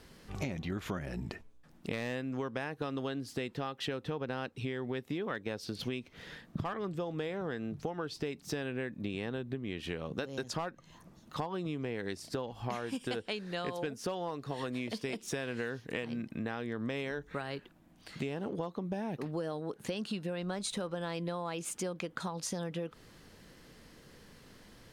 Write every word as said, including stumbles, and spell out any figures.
and your friend. And we're back on the Wednesday talk show. Tobin Ott here with you. Our guest this week, Carlinville Mayor and former State Senator Deanna DiMuggio. That, that's hard. Calling you mayor is still hard to... I know. It's been so long calling you state senator, and I, now you're mayor. Right. Deanna, welcome back. Well, thank you very much, Tobin. I know I still get called Senator